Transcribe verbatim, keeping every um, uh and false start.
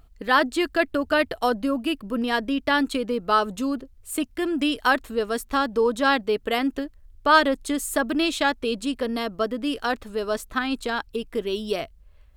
राज्य घट्टोघट्ट औद्योगिक बुनियादी ढांचे दे बावजूद, सिक्किम दी अर्थव्यवस्था दो ज्हार दे परैंत्त भारत च सभनें शा तेजी कन्नै बधदी अर्थव्यवस्थाएं चा इक रेही ऐ।